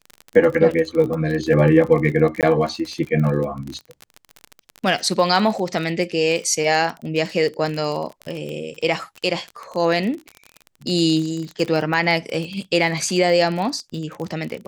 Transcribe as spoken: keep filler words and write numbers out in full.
pero creo que es lo donde les llevaría, porque creo que algo así sí que no lo han visto. Bueno, supongamos justamente que sea un viaje cuando eh, eras, eras joven y que tu hermana eh, era nacida, digamos, y justamente